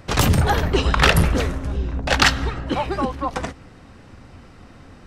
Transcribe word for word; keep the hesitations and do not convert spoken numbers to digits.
Hostile dropping.